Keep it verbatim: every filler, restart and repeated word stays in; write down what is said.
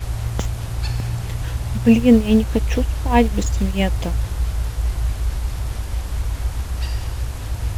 Блин, я не хочу спать без света.